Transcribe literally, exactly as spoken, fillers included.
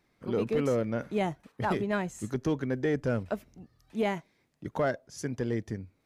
A little pillow and that. Yeah, that would be nice. We could talk in the daytime. Uh, yeah. You're quite scintillating.